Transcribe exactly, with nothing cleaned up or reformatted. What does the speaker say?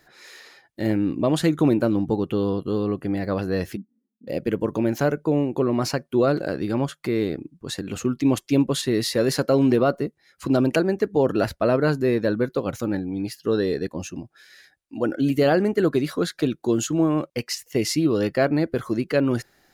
Eh, vamos a ir comentando un poco todo, todo lo que me acabas de decir. Eh, pero por comenzar con, con lo más actual, eh, digamos que pues en los últimos tiempos se, se ha desatado un debate, fundamentalmente por las palabras de, de Alberto Garzón, el ministro de, de Consumo. Bueno, literalmente lo que dijo es que el consumo excesivo de carne perjudica nuestra